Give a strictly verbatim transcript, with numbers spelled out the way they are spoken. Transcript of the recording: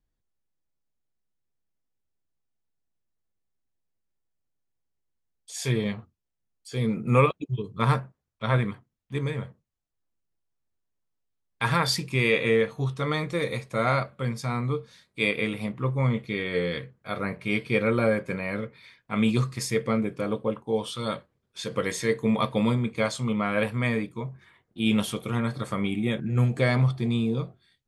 Sí, sí, no lo dudo. Ajá, ajá, dime, dime, dime. Ajá, sí que eh, justamente estaba pensando que el ejemplo con el que arranqué, que era la de tener amigos que sepan de tal o cual cosa, se parece como, a como en mi caso mi madre es médico y nosotros en nuestra familia nunca hemos tenido.